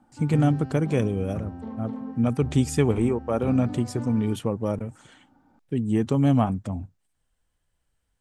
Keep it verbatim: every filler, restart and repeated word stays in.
के नाम पे कर क्या रहे हो यार आप आप ना तो ठीक से वही हो पा रहे हो, ना ठीक से तुम न्यूज़ पढ़ पा रहे हो। तो ये तो मैं मानता हूँ।